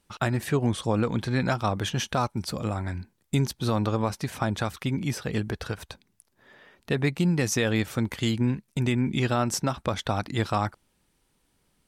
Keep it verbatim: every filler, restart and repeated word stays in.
eine Führungsrolle unter den arabischen Staaten zu erlangen, insbesondere was die Feindschaft gegen Israel betrifft. Der Beginn der Serie von Kriegen, in denen Irans Nachbarstaat Irak